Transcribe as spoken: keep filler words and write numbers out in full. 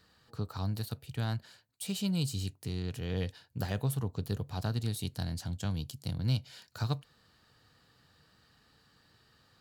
그 가운데서 필요한 최신의 지식들을 날 것으로 그대로 받아들일 수 있다는 장점이 있기 때문에 가급